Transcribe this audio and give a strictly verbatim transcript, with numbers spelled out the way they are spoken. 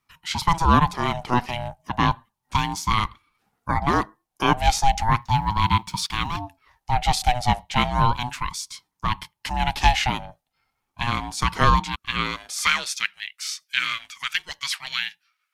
She spends a lot of time talking about things that are not obviously directly related to scamming. They're just things of general interest, like communication and psychology and sales techniques. And I think what this really